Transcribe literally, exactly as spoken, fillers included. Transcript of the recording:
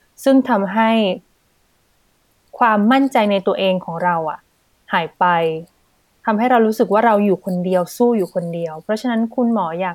ซึ่งทำให้ความมั่นใจในตัวเองของเราอ่ะหายไปทำให้เรารู้สึกว่าเราอยู่คนเดียวสู้อยู่คนเดียวเพราะฉะนั้นคุณหมออยาก